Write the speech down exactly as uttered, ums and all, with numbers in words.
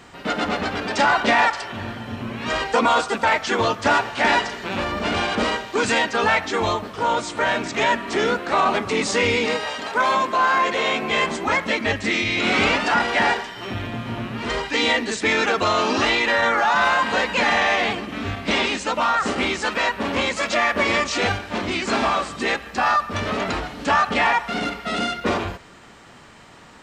Top Cat, the most effectual Top Cat, whose intellectual close friends get to call him T C, providing it's with dignity. Top Cat, the indisputable leader of the gang. He's the boss, he's a bit, he's a championship, he's the most tip-top Top Cat.